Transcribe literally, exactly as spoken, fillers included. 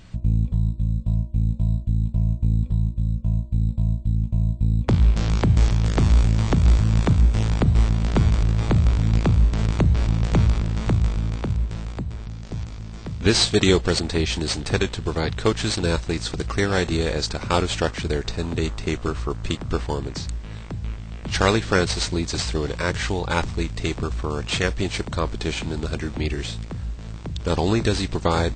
This video presentation is intended to provide coaches and athletes with a clear idea as to how to structure their ten-day taper for peak performance. Charlie Francis leads us through an actual athlete taper for a championship competition in the one hundred meters. Not only does he provide